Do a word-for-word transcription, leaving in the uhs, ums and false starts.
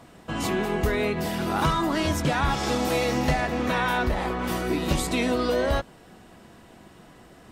To break, always got the wind at my back, but you still love.